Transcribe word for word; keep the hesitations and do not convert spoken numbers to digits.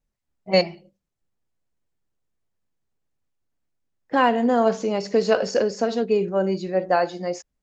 É. Cara, não, assim, acho que eu, jo- eu só joguei vôlei de verdade na escola